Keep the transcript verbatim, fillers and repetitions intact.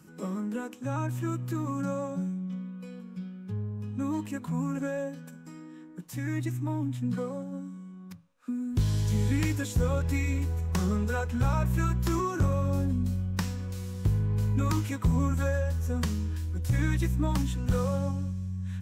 Undrat futuro Nuk je kur vet Me ty gjithmonë qëndroj Ti rritë çdo ditë Undrat futuro Nuk je kur vetëm Me ty gjithmonë qëndroj